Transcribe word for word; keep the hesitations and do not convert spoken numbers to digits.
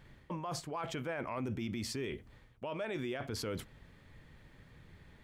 A must-watch event on the B B C. While many of the episodes